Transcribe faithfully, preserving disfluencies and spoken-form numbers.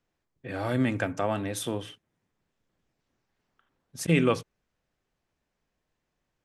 Eh, Ay, me encantaban esos. Sí, los